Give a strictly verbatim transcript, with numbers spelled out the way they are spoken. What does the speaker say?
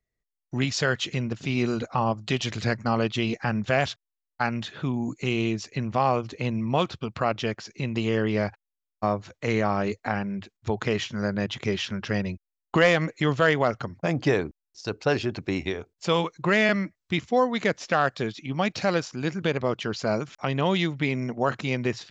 research in the field of digital technology and vet, and who is involved in multiple projects in the area of A I and vocational and educational training. Graham, you're very welcome. Thank you. It's a pleasure to be here. So, Graham, before we get started, you might tell us a little bit about yourself. I know you've been working in this